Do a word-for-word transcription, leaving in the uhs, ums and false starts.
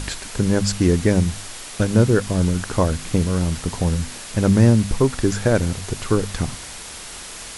to the Nevsky again. Another armored car came around the corner, and a man poked his head out of the turret top.